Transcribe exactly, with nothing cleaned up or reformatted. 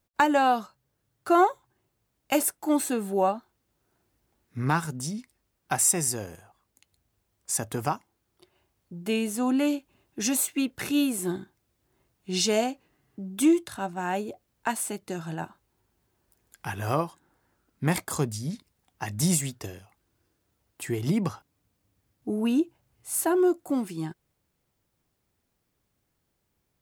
Alors, quand est-ce qu'on se voit? Mardi à seize heures. Ça te va? Désolée, je suis prise. J'ai du travail à cette heure-là. Alors, mercredi à dix-huit heures. Tu es libre? Oui, ça me convient.